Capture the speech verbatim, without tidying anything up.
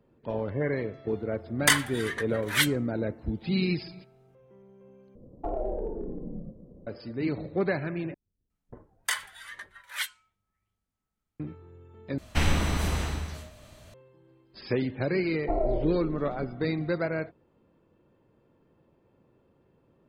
قاهر قدرتمند الهی ملکوتی است. وسیله خود همین سیطره ظلم را از بین ببرد